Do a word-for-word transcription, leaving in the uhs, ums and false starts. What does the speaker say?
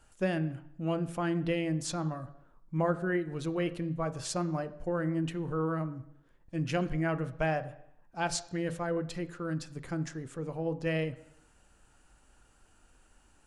Then, one fine day in summer, Marguerite was awakened by the sunlight pouring into her room, and jumping out of bed, asked me if I would take her into the country for the whole day.